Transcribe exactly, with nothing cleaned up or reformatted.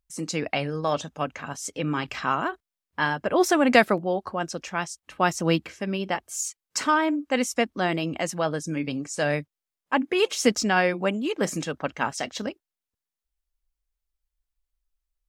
listen to a lot of podcasts in my car, uh, but also when I go for a walk once or twice, twice a week. For me, that's time that is spent learning as well as moving. So I'd be interested to know when you listen to a podcast, actually.